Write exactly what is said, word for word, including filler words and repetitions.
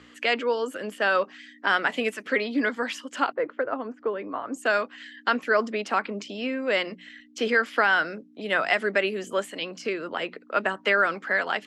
schedules. And so um, I think it's a pretty universal topic for the homeschooling mom. So I'm thrilled to be talking to you and to hear from, you know, everybody who's listening to like about their own prayer life